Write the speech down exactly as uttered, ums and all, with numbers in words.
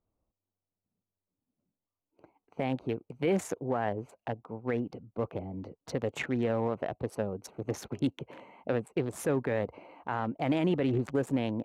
Thank you. This was a great bookend to the trio of episodes for this week. It was it was so good. Um, and anybody who's listening